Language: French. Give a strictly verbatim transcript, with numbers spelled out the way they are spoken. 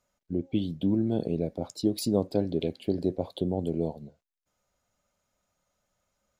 Le pays d'Oulme est la partie occidentale de l'actuel département de l'Orne.